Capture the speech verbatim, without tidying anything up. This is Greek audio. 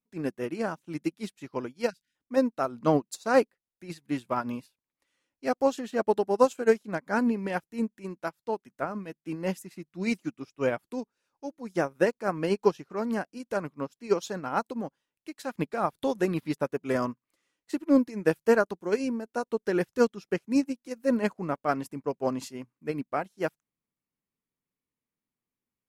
την εταιρεία αθλητικής ψυχολογίας Mental Note Psych της Μπρισβάνης. Η απόσυρση από το ποδόσφαιρο έχει να κάνει με αυτήν την ταυτότητα, με την αίσθηση του ίδιου του του εαυτού, όπου για δέκα με είκοσι χρόνια ήταν γνωστή ως ένα άτομο και ξαφνικά αυτό δεν υφίσταται πλέον. Ξυπνούν την Δευτέρα το πρωί μετά το τελευταίο τους παιχνίδι και δεν έχουν να πάνε στην προπόνηση. Δεν υπάρχει